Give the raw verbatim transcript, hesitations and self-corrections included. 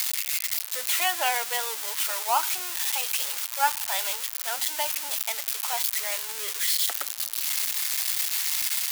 The trails are available for walking, hiking, rock climbing, mountain biking, and equestrian use.